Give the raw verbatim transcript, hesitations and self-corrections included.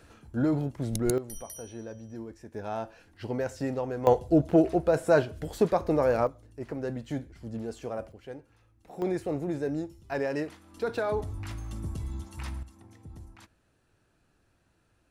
le gros pouce bleu, vous partagez la vidéo, et cetera. Je remercie énormément Oppo au passage pour ce partenariat. Et comme d'habitude, je vous dis bien sûr à la prochaine. Prenez soin de vous les amis. Allez, allez, ciao, ciao!